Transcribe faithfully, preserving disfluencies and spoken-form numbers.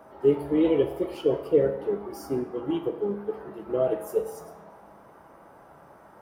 They created a fictional character who seemed believable but who did not exist.